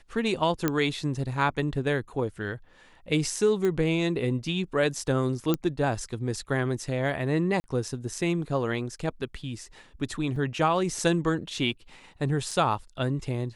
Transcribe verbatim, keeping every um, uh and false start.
Pretty alterations had happened to their coiffure. A silver band and deep red stones lit the dusk of Miss Grammond's hair, and a necklace of the same colorings kept the peace between her jolly sunburnt cheek and her soft, untanned